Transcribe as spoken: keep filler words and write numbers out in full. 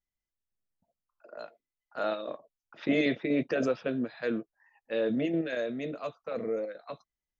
آه آه، في في كذا فيلم حلو. آه، مين آه، مين اكتر اكتر